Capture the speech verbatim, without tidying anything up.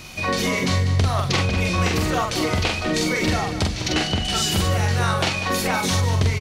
Yeah, uh, get lit up, yeah, straight up.